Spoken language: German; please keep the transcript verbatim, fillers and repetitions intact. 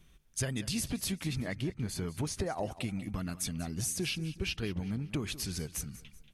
Seine diesbezüglichen Ergebnisse wusste er auch gegenüber nationalistischen Bestrebungen durchzusetzen.